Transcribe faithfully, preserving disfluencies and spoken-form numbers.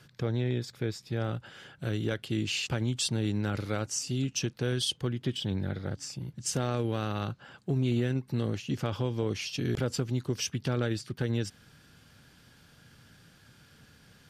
To nie jest kwestia jakiejś panicznej narracji, czy też politycznej narracji. Cała umiejętność i fachowość pracowników szpitala jest tutaj niezbędna.